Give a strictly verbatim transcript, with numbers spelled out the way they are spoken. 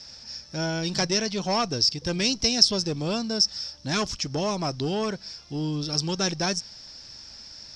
uh, em cadeira de rodas, que também tem as suas demandas, né? O futebol amador, os, as modalidades